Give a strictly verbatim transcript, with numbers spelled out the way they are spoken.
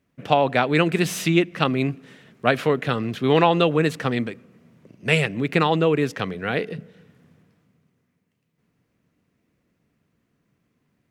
Paul got. We don't get to see it coming right before it comes. We won't all know when it's coming, but man, we can all know it is coming, right?